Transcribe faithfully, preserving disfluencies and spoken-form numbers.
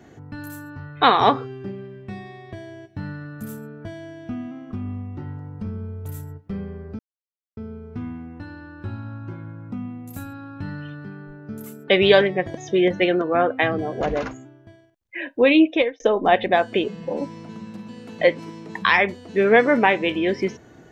Aw. If you don't think that's the sweetest thing in the world, I don't know what is. Why do you care so much about people? It, I remember my videos used